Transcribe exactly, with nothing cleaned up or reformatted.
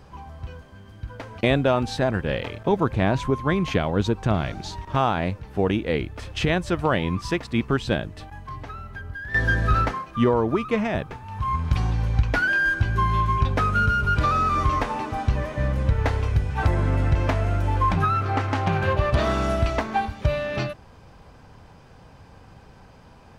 And on Saturday, overcast with rain showers at times. High forty-eight. Chance of rain sixty percent. Your week ahead.